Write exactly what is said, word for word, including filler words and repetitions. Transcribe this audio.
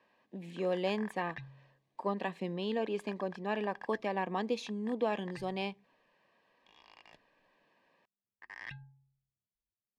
violența contra femeilor este în continuare la cote alarmante și nu doar în zone